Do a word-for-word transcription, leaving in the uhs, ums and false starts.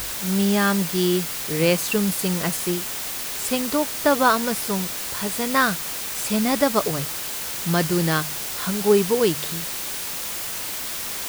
ꯃꯤꯌꯥꯝꯒꯤ ꯔꯦꯁꯠꯔꯨꯝꯁꯤꯡ ꯑꯁꯤ ꯁꯦꯡꯗꯣꯛꯇꯕ ꯑꯃꯁꯨꯡ ꯐꯖꯅ ꯁꯦꯟꯅꯗꯕ ꯑꯣꯏ, ꯃꯗꯨꯅ ꯍꯪꯒꯣꯏꯕ ꯑꯣꯏꯈꯤ꯫